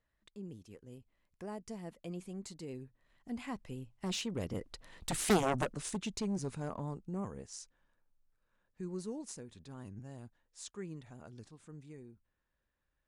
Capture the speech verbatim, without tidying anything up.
Immediately, glad to have anything to do, and happy, as she read it, to feel that the fidgetings of her Aunt Norris, who was also to dine there, screened her a little from view.